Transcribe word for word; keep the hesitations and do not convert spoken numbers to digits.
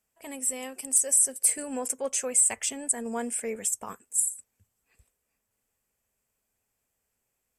An exam consists of two multiple-choice sections and one free response.